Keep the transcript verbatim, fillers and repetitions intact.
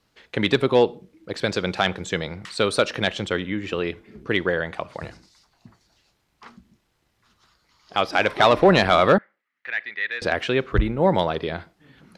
can be difficult, expensive, and time-consuming, so such connections are usually pretty rare in California. Outside of California, however, connecting data is actually a pretty normal idea.